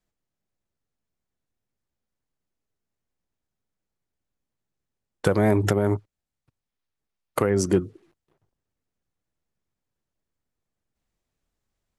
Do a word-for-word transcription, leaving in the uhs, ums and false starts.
تمام تمام. كويس جدا.